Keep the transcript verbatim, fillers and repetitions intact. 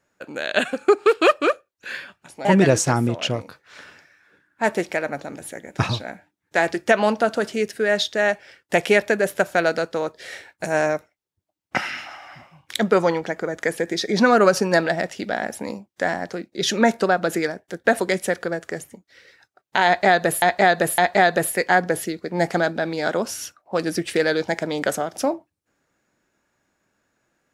Ne. Amire számít csak? Hát egy kellemetlen beszélgetésre. Aha. Tehát, hogy te mondtad, hogy hétfő este, te kérted ezt a feladatot, ebből vonjunk le következtetések. És nem arról van, hogy nem lehet hibázni. Tehát, hogy, és megy tovább az élet. Tehát be fog egyszer következni. Elbesz, elbesz, elbesz, átbeszéljük, hogy nekem ebben mi a rossz, hogy az ügyfél előtt nekem ég az arcom.